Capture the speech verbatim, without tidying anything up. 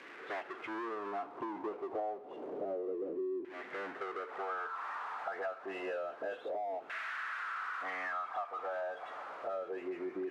Temperature not too difficult. Uh, what I got here? Input up where I got the uh, S on, and on top of that, uh, they give you the